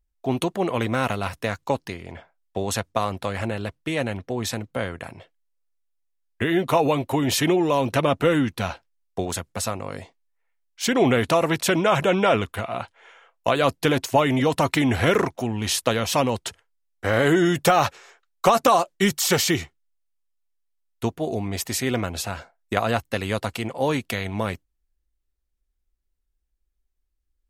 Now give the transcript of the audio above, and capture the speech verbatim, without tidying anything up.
Kun Tupun oli määrä lähteä kotiin, puuseppä antoi hänelle pienen puisen pöydän. Niin kauan kuin sinulla on tämä pöytä, puuseppä sanoi. Sinun ei tarvitse nähdä nälkää. Ajattelet vain jotakin herkullista ja sanot, pöytä, kata itsesi. Tupu ummisti silmänsä ja ajatteli jotakin oikein maittaa.